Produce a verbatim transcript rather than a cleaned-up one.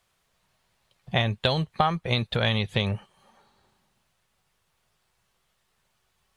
And don't bump into anything.